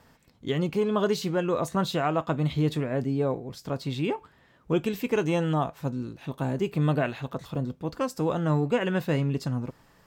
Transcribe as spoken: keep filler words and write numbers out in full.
يعني كاين اللي ما غاديش يبان له اصلا شي علاقه بين حياته العاديه والاستراتيجيه، ولكن الفكره ديالنا في هذه الحلقه هذه كما كاع الحلقات الاخرين ديال البودكاست هو انه كاع المفاهيم اللي تنهضروا